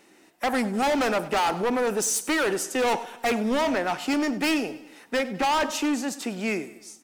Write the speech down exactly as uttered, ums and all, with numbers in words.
Every woman of God, woman of the Spirit, is still a woman, a human being that God chooses to use.